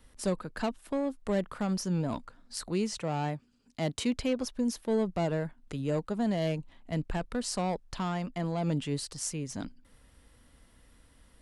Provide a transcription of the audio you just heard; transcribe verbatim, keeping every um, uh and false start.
Soak a cupful of breadcrumbs in milk, squeeze dry, add two tablespoons of butter, the yolk of an egg, and pepper, salt, thyme, and lemon juice to season.